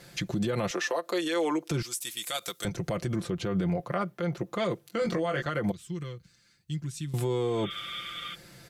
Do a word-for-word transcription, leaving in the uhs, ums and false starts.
și cu Diana Șoșoacă e o luptă justificată pentru Partidul Social Democrat, pentru că, într-o oarecare măsură, inclusiv